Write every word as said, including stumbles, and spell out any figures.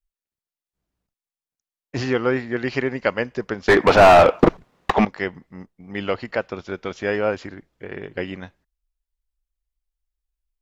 Y si yo lo, di- yo lo dije irónicamente, Sí, pensé o que sea, como que m- mi lógica tor- retorcida iba a decir eh, gallina.